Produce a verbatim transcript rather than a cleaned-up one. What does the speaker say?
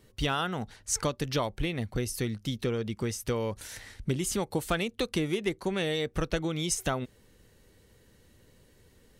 piano, Scott Joplin, questo è il titolo di questo bellissimo cofanetto che vede come protagonista un